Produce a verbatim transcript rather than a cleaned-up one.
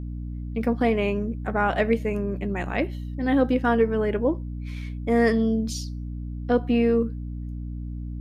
and complaining about everything in my life, and I hope you found it relatable, and hope you